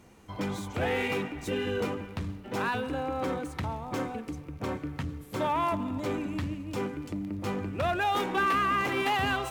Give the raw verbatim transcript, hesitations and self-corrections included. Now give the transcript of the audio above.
straight to my lover's heart for me. No, nobody else